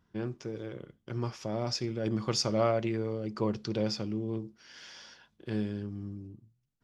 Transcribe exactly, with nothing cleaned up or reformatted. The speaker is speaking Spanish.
Gente, es más fácil, hay mejor salario, hay cobertura de salud. em,